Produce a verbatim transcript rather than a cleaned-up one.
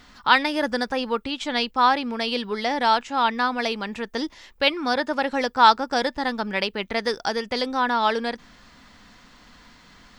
அன்னையர் தினத்தை ஒட்டி சென்னை பாரிமுனையில் உள்ள ராஜா அண்ணாமலை மன்றத்தில் பெண் மருத்துவர்களுக்காக கருத்தரங்கம் நடைபெற்றது. அதில் தெலுங்கானா ஆளுநர்